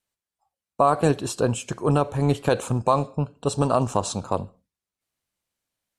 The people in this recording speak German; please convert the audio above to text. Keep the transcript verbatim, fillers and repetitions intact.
Bargeld ist ein Stück Unabhängigkeit von Banken, das man anfassen kann.